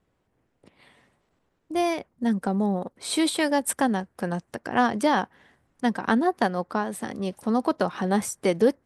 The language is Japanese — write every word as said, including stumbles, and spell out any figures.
で、なんかもう収拾がつかなくなったから、じゃあ、なんかあなたのお母さんにこのことを話して、どっ